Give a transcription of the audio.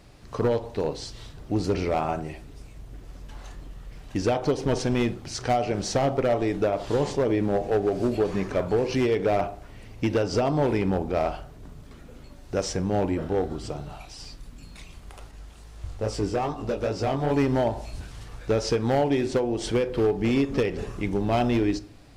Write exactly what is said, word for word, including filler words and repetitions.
krotost, uzdržanje. I zato smo se mi, kažem, sabrali da proslavimo ovog ugodnika Božijega i da zamolimo ga da se moli Bogu za nas. Da, se, da ga zamolimo da se moli za ovu svetu obitelj, igumaniju